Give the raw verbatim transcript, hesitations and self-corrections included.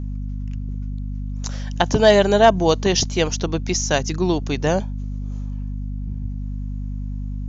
А ты, наверное, работаешь тем, чтобы писать. Глупый, да?